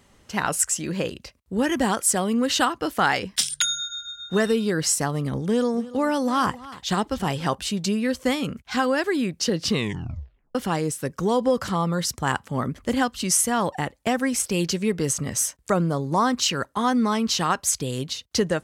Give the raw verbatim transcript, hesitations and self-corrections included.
tasks you hate? What about selling with Shopify? Whether you're selling a little or a lot, Shopify helps you do your thing, however you cha-ching. Shopify is the global commerce platform that helps you sell at every stage of your business. From the launch your online shop stage to the